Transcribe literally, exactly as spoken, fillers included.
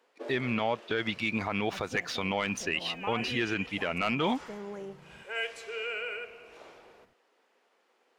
im Nordderby gegen Hannover sechsundneunzig. Und hier sind wieder Nando